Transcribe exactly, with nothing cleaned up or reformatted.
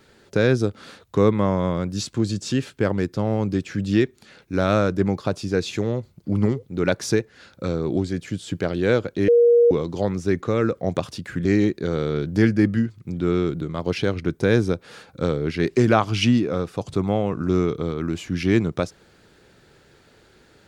thèse comme un dispositif permettant d'étudier la démocratisation ou non de l'accès euh, aux études supérieures et aux grandes écoles en particulier. Euh, dès le début de, de ma recherche de thèse, euh, j'ai élargi euh, fortement le, euh, le sujet, ne pas